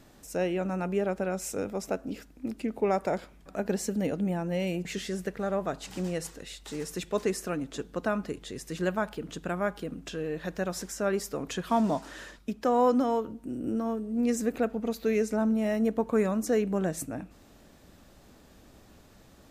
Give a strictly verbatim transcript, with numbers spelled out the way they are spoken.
I ona nabiera teraz w ostatnich kilku latach agresywnej odmiany i musisz się zdeklarować, kim jesteś. Czy jesteś po tej stronie, czy po tamtej, czy jesteś lewakiem, czy prawakiem, czy heteroseksualistą, czy homo. I to no, no, niezwykle po prostu jest dla mnie niepokojące i bolesne.